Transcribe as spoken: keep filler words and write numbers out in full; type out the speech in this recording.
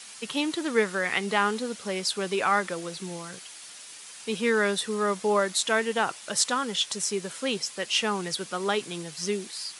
They came to the river and down to the place where the Argo was moored. The heroes who were aboard started up, astonished to see the fleece that shone as with the lightning of Zeus.